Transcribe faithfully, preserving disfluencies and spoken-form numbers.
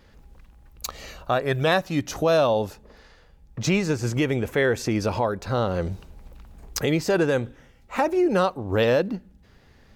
Uh, in Matthew twelve, Jesus is giving the Pharisees a hard time. And he said to them, "Have you not read